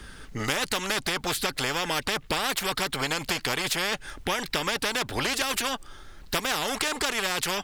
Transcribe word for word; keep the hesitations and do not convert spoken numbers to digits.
મેં તમને તે પુસ્તક લેવા માટે પાંચ વખત વિનંતી કરી છે, પણ તમે તેને ભૂલી જાઓ છો. તમે આવું કેમ કરી રહ્યા છો?